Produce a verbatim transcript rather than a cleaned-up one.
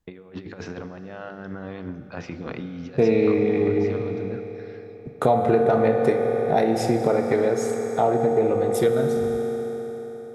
Y, oye, ¿qué vas a hacer mañana? El- Así, como- y así como, ¿sí me hago Eh, entender? Completamente. Ahí sí, para que veas, ahorita que lo mencionas.